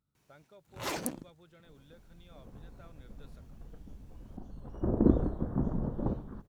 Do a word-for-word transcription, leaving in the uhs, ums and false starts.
ତାଙ୍କ ପୁଅ ରାଜୁ ବାବୁ ଜଣେ ଉଲ୍ଲେଖନୀୟ ଅଭିନେତା ଓ ନିର୍ଦ୍ଦେଶକ।